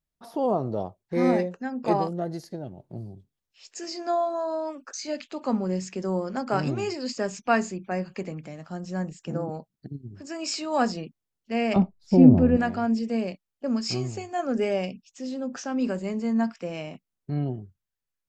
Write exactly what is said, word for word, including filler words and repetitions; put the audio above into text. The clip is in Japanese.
あ、そうなんだ。へはい。え。え、どなんか、んな味付けなの？うん。羊の串焼きとかもですけど、なんかイメーうん。ジとしてはスパイスいっぱいかけてみたいな感じなんですけうん。ど、うん。普通に塩味で、あ、そシンうなプルなのね。感じで、でもうん。新鮮なので、羊の臭みが全然なくて、うん。